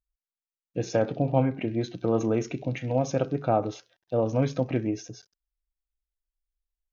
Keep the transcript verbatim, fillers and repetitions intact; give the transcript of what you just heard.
Exceto conforme previsto pelas leis que continuam a ser aplicadas, elas não estão previstas.